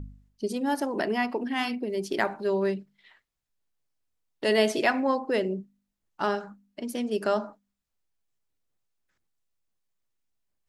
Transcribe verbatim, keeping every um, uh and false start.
Trái tim hót trong một bạn Nga cũng hay, quyển này chị đọc rồi. Đợt này chị đang mua quyển, ờ em xem gì cơ?